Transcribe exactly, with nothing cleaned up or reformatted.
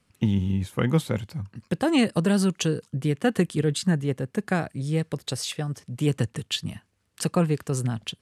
I swojego serca. Pytanie od razu, czy dietetyk i rodzina dietetyka je podczas świąt dietetycznie? Cokolwiek to znaczy.